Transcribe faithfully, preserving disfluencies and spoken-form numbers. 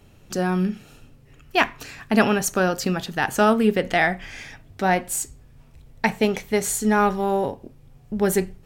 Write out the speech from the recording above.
Um, yeah, I don't want to spoil too much of that, so I'll leave it there. But I think this novel was a